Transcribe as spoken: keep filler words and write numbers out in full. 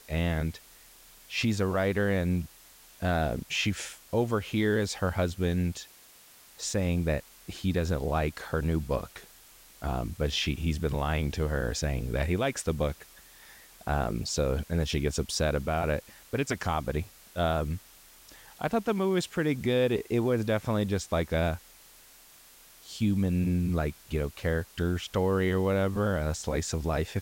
and she's a writer, and uh, she f- overhears her husband saying that he doesn't like her new book, um, but she he's been lying to her, saying that he likes the book. Um, so, and then she gets upset about it, but it's a comedy. Um, I thought the movie was pretty good. It, it was definitely just like a human, like, you know, character story or whatever, a slice of life, if